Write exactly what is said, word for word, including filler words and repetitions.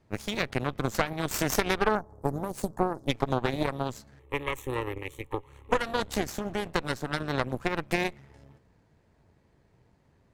Mejía, que en otros años se celebró en México y como veíamos en la Ciudad de México. Buenas noches, un Día Internacional de la Mujer que